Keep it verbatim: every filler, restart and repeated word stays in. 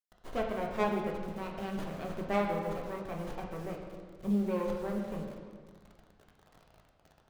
Stefano parried it with that answer as the barber was at work on his upper lip, and he raised one finger.